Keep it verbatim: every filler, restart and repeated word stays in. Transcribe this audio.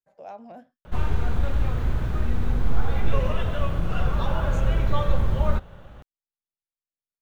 tụi ông hả?